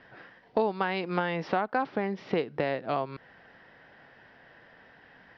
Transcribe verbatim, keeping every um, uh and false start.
Oh, my my Saraca friend said that um